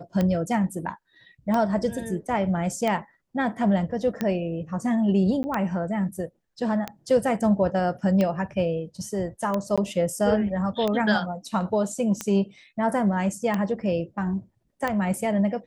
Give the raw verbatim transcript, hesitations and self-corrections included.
朋友这样子吧，然后他就自己在马来西亚，嗯、那他们两个就可以好像里应外合这样子，就好像就在中国的朋友，他可以就是招收学生，然后够让他们传播信息，然后在马来西亚他就可以帮在马来西亚的那个